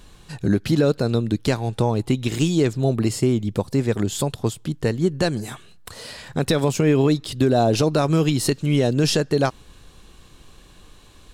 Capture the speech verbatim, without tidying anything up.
Le pilote, un homme de quarante ans, a été grièvement blessé et héliporté vers le centre hospitalier d'Amiens. Intervention héroïque de la gendarmerie cette nuit à Neuchâtel.